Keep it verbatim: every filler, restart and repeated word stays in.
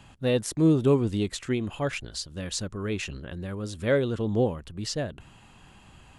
They had smoothed over the extreme harshness of their separation, and there was very little more to be said.